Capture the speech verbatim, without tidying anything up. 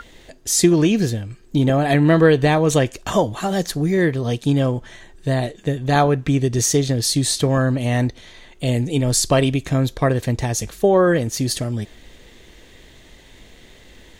Sue leaves him, you know, and I remember that was like, oh, wow, that's weird. Like, you know, that, that, that would be the decision of Sue Storm, and, and, you know, Spidey becomes part of the Fantastic Four, and Sue Storm, like,